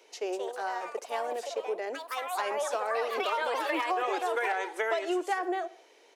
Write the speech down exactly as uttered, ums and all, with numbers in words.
Uh, the Talon of Shippuden. I'm sorry, you don't know what I'm talking about. No, it's great. I'm very But you definitely...